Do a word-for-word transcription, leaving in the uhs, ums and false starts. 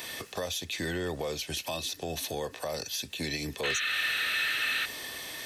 The prosecutor was responsible for prosecuting both